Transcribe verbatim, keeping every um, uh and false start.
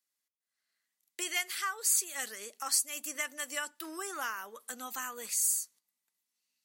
Bydd e'n haws i yrru os wneud i ddefnyddio dwy law yn ofalus.